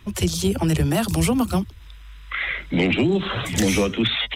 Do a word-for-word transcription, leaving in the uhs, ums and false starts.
Tellier en est le maire. Bonjour Morgan. Bonjour, bonjour à tous.